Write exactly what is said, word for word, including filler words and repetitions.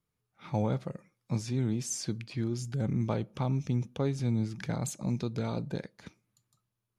However, Osiris subdues them by pumping poisonous gas onto their deck.